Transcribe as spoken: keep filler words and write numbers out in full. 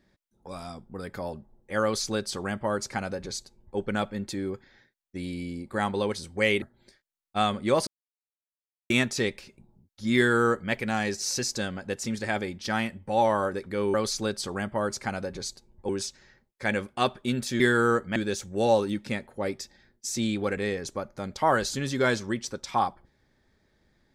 uh, what are they called? Arrow slits or ramparts, kind of that just open up into the ground below, which is way. Um, you also have a gigantic gear mechanized system that seems to have a giant bar that goes arrow slits or ramparts, kind of that just goes kind of up into your, this wall that you can't quite see what it is. But the Antara, as soon as you guys reach the top,